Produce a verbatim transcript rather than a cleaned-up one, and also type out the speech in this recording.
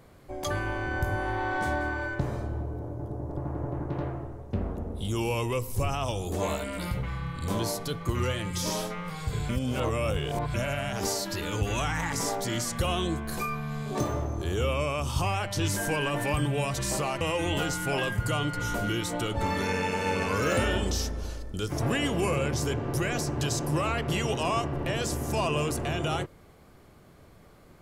You're a foul one, Mister Grinch. You're a nasty, nasty skunk. Your heart is full of unwashed sock, soul is full of gunk, Mister Grinch. The three words that best describe you are as follows, and I